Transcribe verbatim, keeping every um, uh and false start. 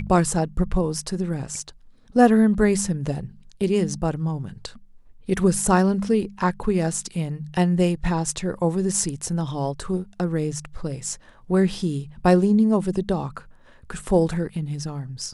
Barsad proposed to the rest. "Let her embrace him, then. It is but a moment." It was silently acquiesced in, and they passed her over the seats in the hall to a raised place, where he, by leaning over the dock, could fold her in his arms.